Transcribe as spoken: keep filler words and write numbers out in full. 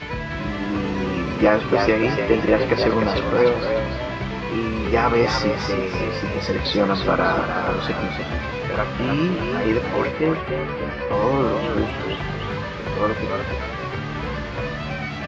Y ya después de ahí tendrías que hacer unas pruebas y ya ves si, si, si te seleccionan para, para los equipos. Pero aquí hay deporte de todos los gustos, de todo lo que